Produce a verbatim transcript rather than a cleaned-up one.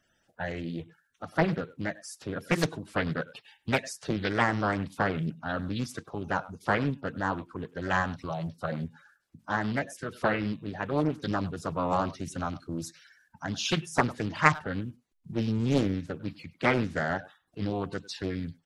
a a phone book next to a physical phone book next to the landline phone. Um, we used to call that the phone, but now we call it the landline phone. And next to the phone, we had all of the numbers of our aunties and uncles. And should something happen, we knew that we could go there in order to